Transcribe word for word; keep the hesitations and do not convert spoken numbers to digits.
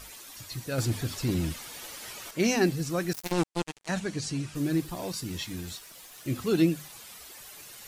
to two thousand fifteen. And his legacy included advocacy for many policy issues, including